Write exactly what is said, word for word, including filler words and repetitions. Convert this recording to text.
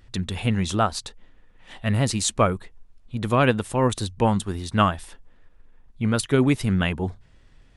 him to Henry's lust, and as he spoke, he divided the forester's bonds with his knife. "You must go with him, Mabel."